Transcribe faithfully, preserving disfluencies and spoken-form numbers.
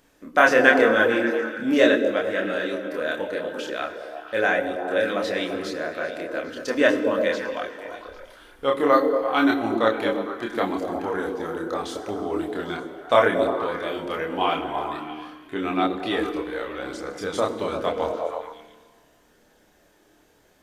Pääsee näkemään niin mielettömän hienoja juttuja ja kokemuksia, eläinjuttuja, erilaisia ihmisiä ja kaikkia tämmöisiä. Se vie sitten oikeisiin paikkoihin. Joo, kyllä aina kun kaikkien pitkän matkan purjeilijoiden kanssa puhuu, niin kyllä ne tarinat tuolta ympäri maailmaa, niin kyllä on aika kiehtovia yleensä, että siellä sattuu ja tapahtuu.